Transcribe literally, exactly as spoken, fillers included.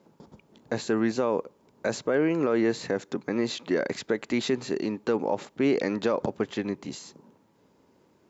As a result, aspiring lawyers have to manage their expectations in terms of pay and job opportunities.